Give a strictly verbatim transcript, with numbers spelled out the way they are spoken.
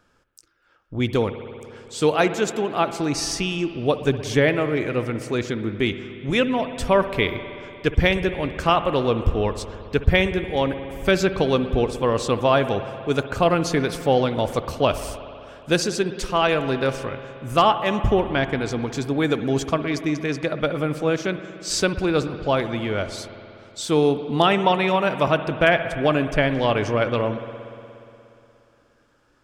We don't. So I just don't actually see what the generator of inflation would be. We're not Turkey, dependent on capital imports, dependent on physical imports for our survival, with a currency that's falling off a cliff. This is entirely different. That import mechanism, which is the way that most countries these days get a bit of inflation, simply doesn't apply to the U S. So my money on it, if I had to bet, it's one in ten Larry's right there on.